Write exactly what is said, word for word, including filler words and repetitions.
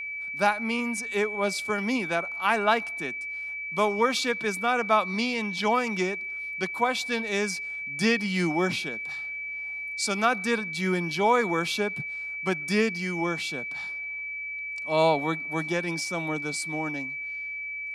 that means it was for me, that I liked it. But worship is not about me enjoying it. The question is, did you worship? So not did you enjoy worship, but did you worship? Oh, we're we're getting somewhere this morning.